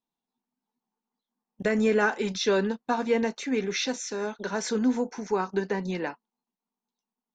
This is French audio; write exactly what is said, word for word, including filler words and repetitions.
Daniela et John parviennent à tuer le chasseur grâce aux nouveaux pouvoirs de Daniela.